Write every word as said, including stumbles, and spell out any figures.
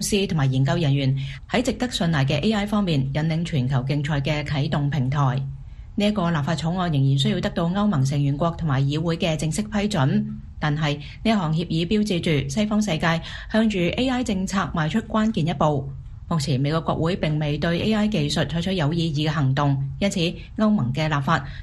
公司同埋研究人員喺值得信賴嘅 A I 方面引領全球競賽嘅啟動平台。呢一個立法草案仍然需要得到歐盟成員國同埋議會嘅正式批准，但係呢一項協議標誌住西方世界向住 A I 政策邁出關鍵一步。目前美國國會並未對 A I 技術採取有意義嘅行動，因此歐盟嘅立法